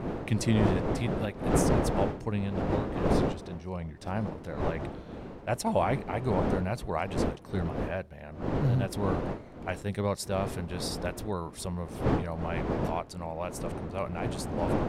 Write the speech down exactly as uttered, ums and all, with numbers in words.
continue to te like it's it's about putting in the work and it's just enjoying your time out there. Like that's how I I go out there, and that's where I just like clear my head, man. Mm-hmm. And that's where I think about stuff, and just that's where some of you know my thoughts and all that stuff comes out. And I just love it.